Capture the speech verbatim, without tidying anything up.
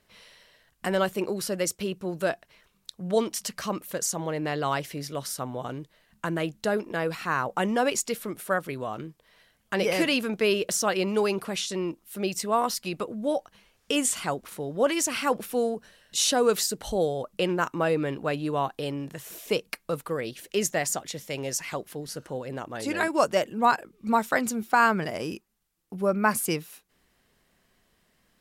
And then I think also there's people that want to comfort someone in their life who's lost someone and they don't know how. I know it's different for everyone, and it yeah. could even be a slightly annoying question for me to ask you, but what is helpful? What is a helpful show of support in that moment where you are in the thick of grief? Is there such a thing as helpful support in that moment? Do you know what? That my, my friends and family were massive